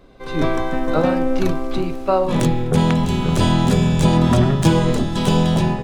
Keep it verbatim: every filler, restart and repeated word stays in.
Two, one, two, three, four.